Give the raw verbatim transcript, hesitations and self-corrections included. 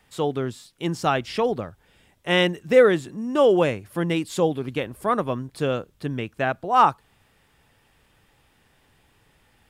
Solder's inside shoulder. And there is no way for Nate Solder to get in front of him to, to make that block.